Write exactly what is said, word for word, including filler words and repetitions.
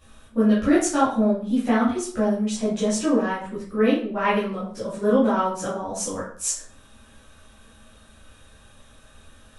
When the prince got home, he found his brothers had just arrived with great wagon loads of little dogs of all sorts.